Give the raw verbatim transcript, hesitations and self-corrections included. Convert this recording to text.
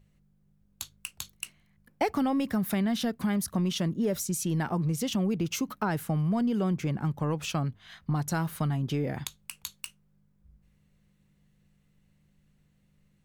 Economic and Financial Crimes Commission E F C C na organization with the chook eye for money laundering and corruption matter for Nigeria.